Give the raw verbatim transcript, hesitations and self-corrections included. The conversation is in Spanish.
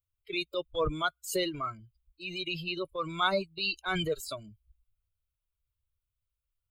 escrito por Matt Selman y dirigido por Mike B. Anderson.